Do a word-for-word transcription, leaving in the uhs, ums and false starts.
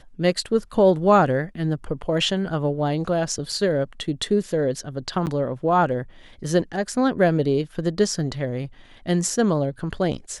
mixed with cold water in the proportion of a wineglass of syrup to two-thirds of a tumbler of water, is an excellent remedy for the dysentery and similar complaints.